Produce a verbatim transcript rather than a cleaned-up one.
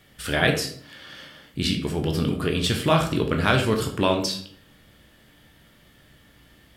bevrijd. Je ziet bijvoorbeeld een Oekraïense vlag die op een huis wordt geplant.